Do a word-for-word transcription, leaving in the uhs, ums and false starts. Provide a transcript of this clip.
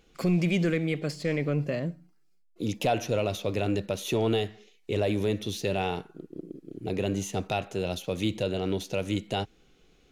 condivido le mie passioni con te? Il calcio era la sua grande passione e la Juventus era una grandissima parte della sua vita, della nostra vita.